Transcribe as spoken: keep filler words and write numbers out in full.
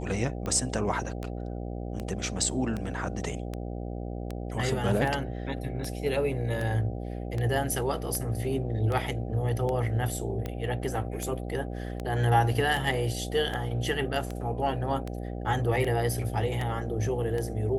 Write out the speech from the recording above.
مسؤولية، بس انت لوحدك، انت مش مسؤول من حد تاني. ايوه انا فعلا سمعت من ناس كتير قوي ان ان ده انسب وقت اصلا فيه الواحد ان هو يطور نفسه ويركز على الكورسات وكده، لان بعد كده هيشتغل هينشغل بقى في موضوع ان هو عنده عيله بقى يصرف عليها، عنده شغل لازم يروح